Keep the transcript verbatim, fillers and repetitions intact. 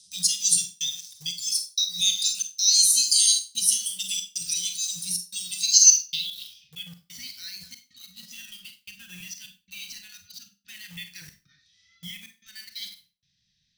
पीछे भी हो सकते हैं, बिकॉज आप वेट कर रहे हैं आईसीएसपीसीएल नोटिफिकेशन का, ये कोई ऑफिशियल नोटिफिकेशन है, बट जैसे आईसीएसपीसीएल नोटिफिकेशन रिलीज कर दिए चैनल आपको सब पहले अपडेट करें। ये वीडियो बनाने का